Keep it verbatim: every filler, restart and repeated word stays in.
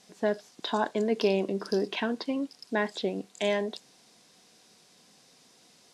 concepts taught in the game include counting, matching, and